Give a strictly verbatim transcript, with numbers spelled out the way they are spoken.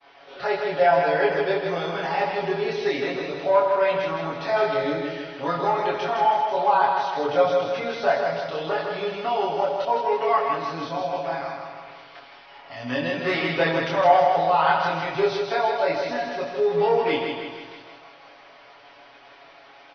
take you down there in the big room and have you to be seated, and the park ranger would tell you, we're going to turn off the lights for just a few seconds to let you know what total darkness is all about. And then indeed, they would turn off the lights, and you just felt a sense of foreboding.